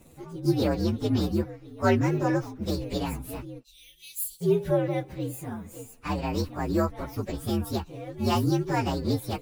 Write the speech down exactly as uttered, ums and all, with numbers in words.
y de Oriente Medio, colmándolos de esperanza. Agradezco a Dios por su presencia y aliento a la Iglesia